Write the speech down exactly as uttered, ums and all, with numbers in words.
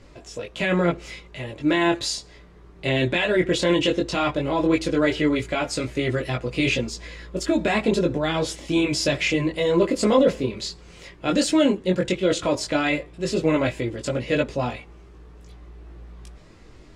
That's like camera and maps and battery percentage at the top, and all the way to the right here we've got some favorite applications. Let's go back into the Browse Themes section and look at some other themes. Uh, this one in particular is called Sky. This is one of my favorites. I'm going to hit apply.